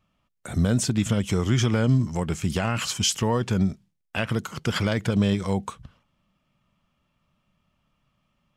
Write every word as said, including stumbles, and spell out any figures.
mensen die vanuit Jeruzalem worden verjaagd, verstrooid en eigenlijk tegelijk daarmee ook